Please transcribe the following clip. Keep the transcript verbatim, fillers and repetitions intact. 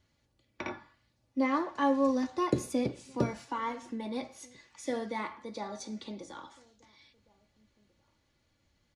Now I will let that sit for five minutes so that the gelatin can dissolve.